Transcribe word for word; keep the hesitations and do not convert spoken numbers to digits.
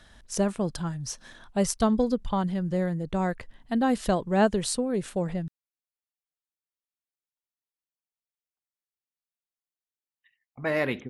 Several times I stumbled upon him there in the dark, and I felt rather sorry for him. Vabbè Eric,